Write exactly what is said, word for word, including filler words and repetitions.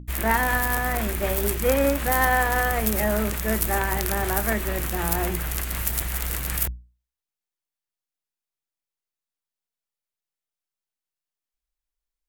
Bye, Daisy, bye. Oh, goodbye, my lover, goodbye.